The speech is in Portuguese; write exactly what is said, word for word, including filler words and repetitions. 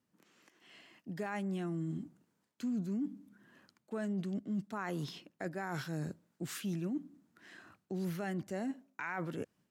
Ganham tudo quando um pai agarra o filho, o levanta, abre